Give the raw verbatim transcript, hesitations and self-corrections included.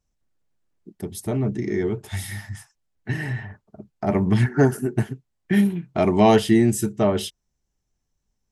طب استنى اديك اجابات. أربعة أربعة وعشرين ستة وعشرين.